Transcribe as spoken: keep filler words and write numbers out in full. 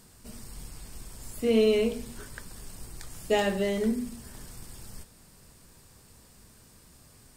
six, seven,